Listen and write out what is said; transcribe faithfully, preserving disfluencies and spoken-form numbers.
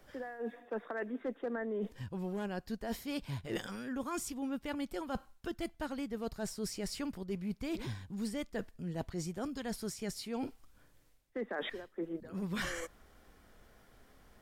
La, ça sera la dix-septième année. Voilà, tout à fait. Euh, Laurence, si vous me permettez, on va peut-être parler de votre association pour débuter. Oui. Vous êtes la présidente de l'association ? C'est ça, je suis la présidente. Voilà.